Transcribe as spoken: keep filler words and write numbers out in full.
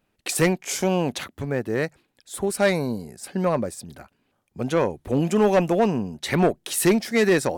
기생충 작품에 대해 소상히 설명한 바 있습니다. 먼저 봉준호 감독은 제목 기생충에 대해서